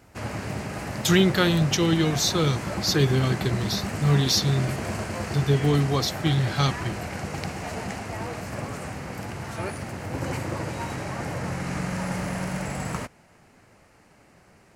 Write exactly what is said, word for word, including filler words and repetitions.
"Drink and enjoy yourself," said the alchemist, noticing that the boy was feeling happy.